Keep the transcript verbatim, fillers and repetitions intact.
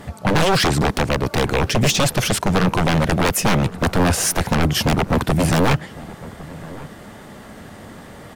Ona już jest gotowa do tego. Oczywiście jest to wszystko uwarunkowane regulacjami, natomiast z technologicznego punktu widzenia